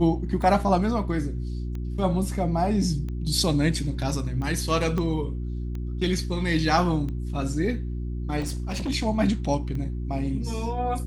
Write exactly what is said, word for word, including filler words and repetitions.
o, que o cara fala a mesma coisa. Foi a música mais dissonante, no caso, né? Mais fora do, do que eles planejavam fazer. Mas acho que eles chamam mais de pop, né? Mas... Nossa,